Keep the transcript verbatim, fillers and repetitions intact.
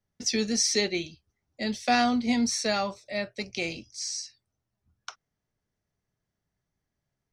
through the city and found himself at the gates.